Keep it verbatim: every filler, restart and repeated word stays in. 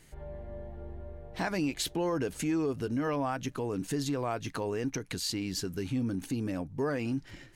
Having explored a few of the neurological and physiological intricacies of the human female brain,